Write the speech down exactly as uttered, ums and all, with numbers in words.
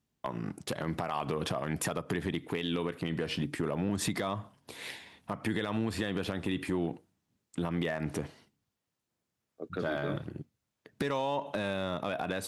um, cioè ho imparato, cioè ho iniziato a preferire quello perché mi piace di più la musica, ma più che la musica mi piace anche di più l'ambiente. Ho capito. Cioè, però eh, vabbè, adesso